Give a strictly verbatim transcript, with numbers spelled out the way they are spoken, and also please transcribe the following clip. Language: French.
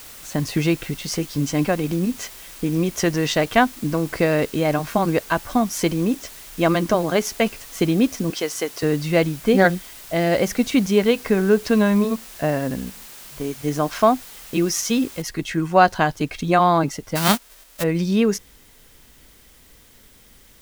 c'est un sujet que tu sais qui me tient à cœur, les limites, les limites de chacun. Donc, euh, et à l'enfant, on lui apprend ses limites et en même temps, on respecte ses limites. Donc, il y a cette euh, dualité. Ouais. Euh, est-ce que tu dirais que l'autonomie euh, des, des enfants est aussi, est-ce que tu le vois à travers tes clients, et cetera, euh, liée aussi